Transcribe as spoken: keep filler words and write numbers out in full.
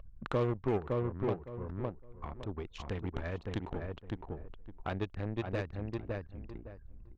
go abroad for a month, for a month, after which they repaired to court, and attended their duty.